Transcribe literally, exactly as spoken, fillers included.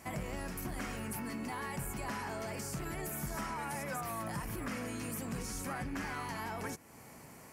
Airplanes in the night sky like shooting stars. I can really use a wish right now.